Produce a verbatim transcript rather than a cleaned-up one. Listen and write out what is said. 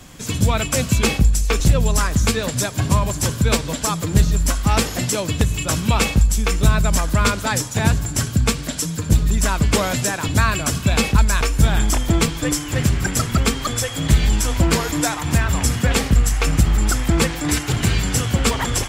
This is what I'm into. So chill while I instill that my almost fulfill the proper mission for us. And yo, this is a must. To these lines are my rhymes I attest. These are the words that I manifest. I manifest. Take, take, take, take to the words that I manifest.